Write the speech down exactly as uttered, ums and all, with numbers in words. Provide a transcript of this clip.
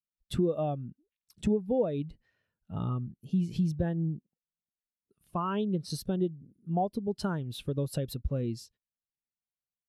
to um to avoid. Um, he's he's been fined and suspended multiple times for those types of plays.